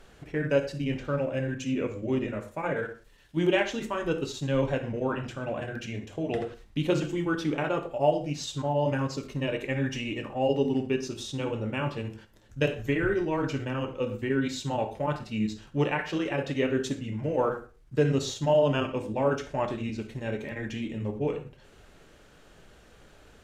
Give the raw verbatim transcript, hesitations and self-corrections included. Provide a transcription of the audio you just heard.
compared that to the internal energy of wood in a fire, we would actually find that the snow had more internal energy in total, because if we were to add up all the small amounts of kinetic energy in all the little bits of snow in the mountain, that very large amount of very small quantities would actually add together to be more than the small amount of large quantities of kinetic energy in the wood.